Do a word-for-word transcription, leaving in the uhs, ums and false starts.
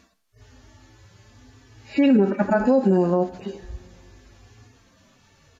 Фильмы про подводные лодки.